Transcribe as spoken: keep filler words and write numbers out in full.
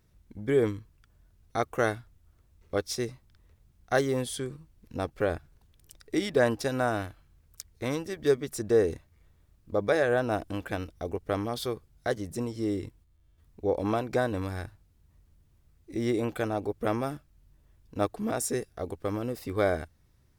Biram, Accra, Okye, Ayensu na Pra. Eyi da nkyɛn a enyindzebea bi tse dɛ Baba Yara na Nkran Agoprama so agye dzin yie wɔ ɔman Ghana mu ha. Eyi Nkran Agoprama na Kumasi Agoprama no fi hɔ a